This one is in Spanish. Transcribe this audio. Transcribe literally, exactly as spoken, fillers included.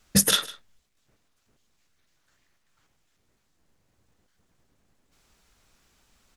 Maestro.